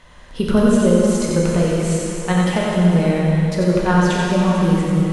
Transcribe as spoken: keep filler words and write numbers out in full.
He put his lips to the place, and kept them there, till the plaster came off easily.